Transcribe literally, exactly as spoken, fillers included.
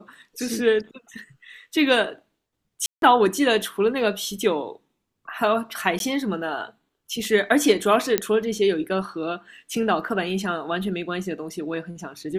就是这个青岛，我记得除了那个啤酒，还有海鲜什么的。其实，而且主要是除了这些，有一个和青岛刻板印象完全没关系的东西，我也很想吃，就